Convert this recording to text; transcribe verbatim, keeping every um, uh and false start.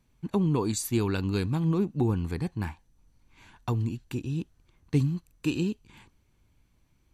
Ông nội Siêu là người mang nỗi buồn về đất này. Ông nghĩ kỹ, tính kỹ,